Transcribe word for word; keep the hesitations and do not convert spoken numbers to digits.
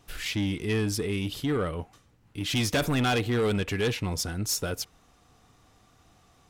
she is a hero. She's definitely not a hero in the traditional sense. That's